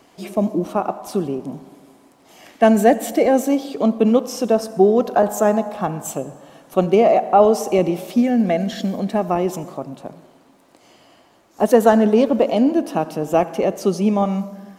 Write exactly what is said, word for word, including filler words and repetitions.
vom Ufer abzulegen. Dann setzte er sich und benutzte das Boot als seine Kanzel, von der aus er die vielen Menschen unterweisen konnte. Als er seine Lehre beendet hatte, sagte er zu Simon: